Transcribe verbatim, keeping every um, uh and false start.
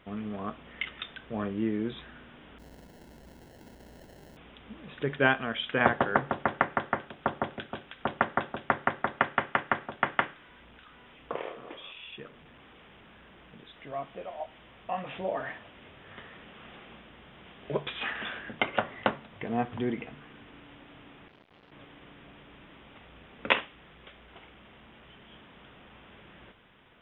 one you want, want to use. Stick that in our stacker. Oh, shit. I just dropped it all on the floor. Whoops. Gonna have to do it again.